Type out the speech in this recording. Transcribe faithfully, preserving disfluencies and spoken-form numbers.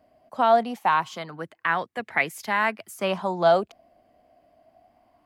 quality fashion without the price tag. Say hello to